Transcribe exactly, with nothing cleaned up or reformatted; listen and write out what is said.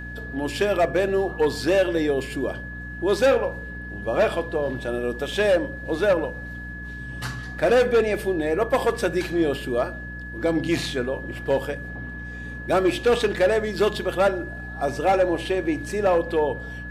משה רבנו עוזר ליהושע, הוא עוזר לו, הוא מברך אותו, משנה לו את השם, עוזר לו. כלב בן יפונה לא פחות צדיק מיהושע, הוא גם גיס שלו, משפחה. גם אשתו של כלב היא זאת שבכלל עזרה למשה והצילה אותו